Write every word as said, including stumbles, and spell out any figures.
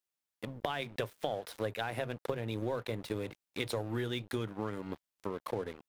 by default. Like, I haven't put any work into it. It's a really good room for recording.